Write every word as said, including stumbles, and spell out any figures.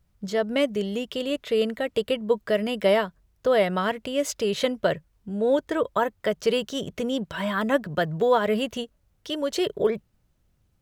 जब मैं दिल्ली के लिए ट्रेन का टिकट बुक करने गया तो M R T S station पर मूत्र और कचरे की इतनी भयानक बदबू आ रही थी कि मुझे उल